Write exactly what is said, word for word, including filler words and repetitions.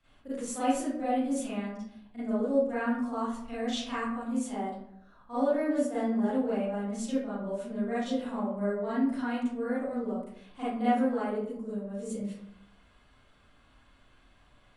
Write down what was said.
With the slice of bread in his hand and the little brown cloth parish cap on his head, Oliver was then led away by Mister Bumble from the wretched home where one kind word or look had never lighted the gloom of his infancy.